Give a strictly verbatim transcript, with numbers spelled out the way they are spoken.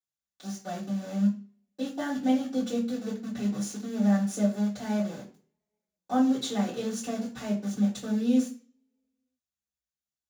this waiting room, he found many dejected-looking people sitting around several tables, on which lay illustrated papers meant to amuse